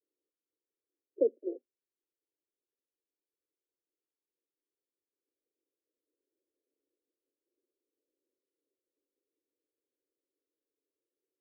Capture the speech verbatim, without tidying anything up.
Quickly.